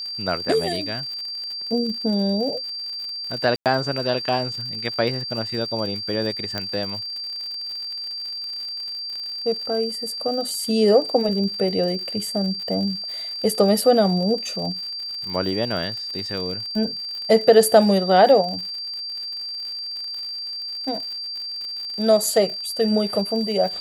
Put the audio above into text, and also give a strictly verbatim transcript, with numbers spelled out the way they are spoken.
Norteamérica. Uh-huh. No te alcanza, no te alcanza. ¿En qué país es conocido como el Imperio de Crisantemo? ¿Qué país es conocido como el Imperio de Crisantemo? Esto me suena mucho. Bolivia no es, estoy seguro. Mm, eh, pero está muy raro. Mm, No sé, estoy muy confundida